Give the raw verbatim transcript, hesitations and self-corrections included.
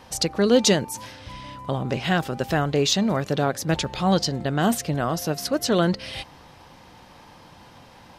religions. Well, on behalf of the Foundation Orthodox Metropolitan Damaskinos of Switzerland,